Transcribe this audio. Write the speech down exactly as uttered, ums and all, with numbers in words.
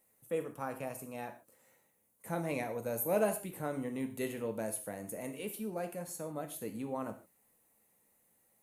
favorite podcasting app. Come hang out with us. Let us become your new digital best friends. And if you like us so much that you want to